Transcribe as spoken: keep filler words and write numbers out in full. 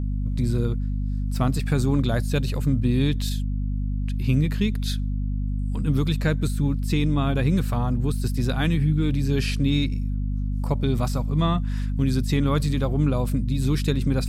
diese zwanzig Personen gleichzeitig auf dem Bild hingekriegt und in Wirklichkeit bist du zehnmal dahin gefahren, wusstest, diese eine Hügel, diese Schneekoppel, was auch immer und diese zehn Leute, die da rumlaufen, die, so stelle ich mir das